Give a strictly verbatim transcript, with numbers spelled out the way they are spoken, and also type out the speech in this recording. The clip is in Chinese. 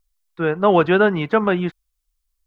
对，那我觉得你这么一